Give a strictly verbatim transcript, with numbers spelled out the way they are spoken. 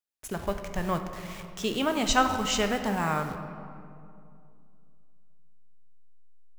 הצלחות קטנות. כי אם אני ישר חושבת על ה...